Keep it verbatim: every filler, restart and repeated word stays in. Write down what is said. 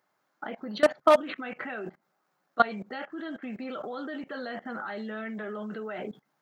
I could just publish my code, but that wouldn't reveal all the little lessons I learned along the way.